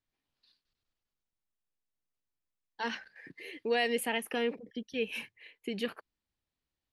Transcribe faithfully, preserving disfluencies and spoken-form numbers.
Ah, ouais, mais ça reste quand même compliqué. C'est dur.